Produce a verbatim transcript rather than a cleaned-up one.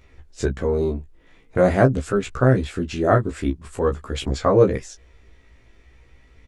said Colleen, and I had the first prize for geography before the Christmas holidays.